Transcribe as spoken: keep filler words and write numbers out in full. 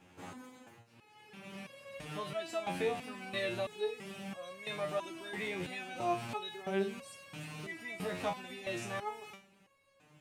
Copyright Summerfield from near Lovely. Uh, me and my brother Brody are here with our coloured riders. We've been for a couple of years now.